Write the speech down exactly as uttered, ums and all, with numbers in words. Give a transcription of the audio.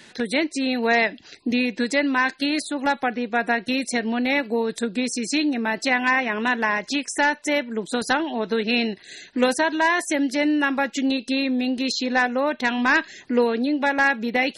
तुझे जीवे दी तुझे माकी सुगला प्रतिपदा की छेरमुने गो छुगी सिसिंग इमा चांगा यांगना ला जिक्सा चेप लुक्सोसंग ओदुहिन लोसरला सेमजेन नंबर चुनी की मिंगी शिला लो थांगमा लो निंगबाला बिदाई